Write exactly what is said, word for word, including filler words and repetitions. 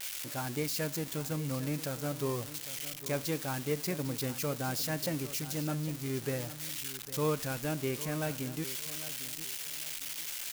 Gandhi Shazi Chosum Nolin Tazado, Capture Gandhi Timujan Choda, Shachan Chujanam Gube, So Tazan de Kala Gindu.